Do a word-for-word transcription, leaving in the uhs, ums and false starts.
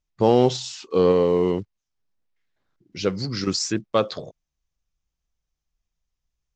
pense, euh, j'avoue que je sais pas trop.